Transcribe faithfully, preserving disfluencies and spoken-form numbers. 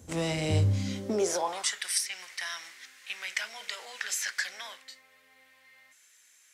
ומזרונים שתופסים אותם, אם הייתה מודעות לסכנות.